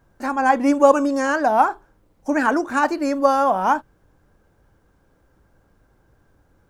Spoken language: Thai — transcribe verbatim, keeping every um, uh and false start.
ทำอะไรดีมเวิร์มันมีงานเหรอคุณไปหาลูกค้าที่ดีมเวิร์เหรอ